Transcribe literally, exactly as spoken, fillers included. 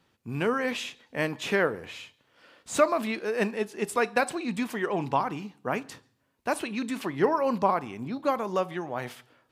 Nourish and cherish. Some of you, and it's it's like that's what you do for your own body, right? That's what you do for your own body, and you got to love your wife